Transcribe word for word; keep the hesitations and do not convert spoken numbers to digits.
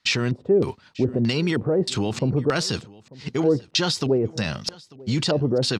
insurance too with the Name Your Price tool from Progressive. It works just the way it sounds. You tell Progressive